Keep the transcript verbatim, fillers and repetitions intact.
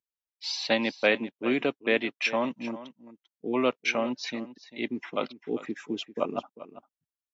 Seine beiden Brüder Paddy John und Ola John sind ebenfalls Profifußballer.